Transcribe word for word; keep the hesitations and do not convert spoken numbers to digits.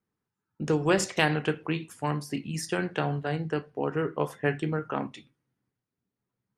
The West Canada Creek forms the eastern town line, the border of Herkimer County.